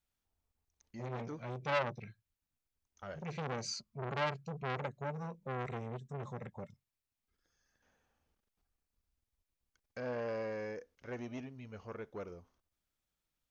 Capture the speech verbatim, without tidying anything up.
¿Y dime tú? Ahí está otra. A ver. ¿Qué prefieres? ¿Borrar tu peor recuerdo o revivir tu mejor recuerdo? Eh, revivir mi mejor recuerdo.